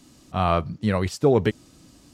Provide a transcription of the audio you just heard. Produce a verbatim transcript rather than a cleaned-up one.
Uh, you know, he's still a big